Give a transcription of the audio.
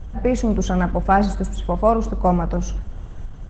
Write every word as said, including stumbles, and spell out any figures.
πείσουν τους αναποφάσιστους ψηφοφόρους του κόμματος.